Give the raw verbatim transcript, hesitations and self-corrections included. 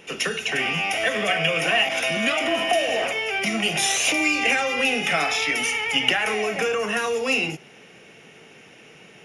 For trick-or-treating. Everybody knows that. Number four, you need sweet Halloween costumes. You gotta look good on Halloween.